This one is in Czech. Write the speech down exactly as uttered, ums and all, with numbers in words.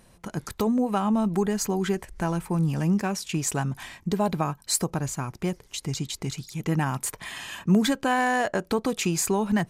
K tomu vám bude sloužit telefonní linka s číslem dva dva jedna pět pět čtyři čtyři jedna jedna. Můžete toto číslo hned